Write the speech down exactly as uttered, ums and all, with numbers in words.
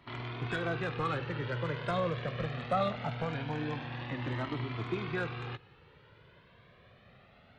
Muchas gracias a toda la gente que se ha conectado, a los que han preguntado, a todos les hemos ido entregando sus noticias.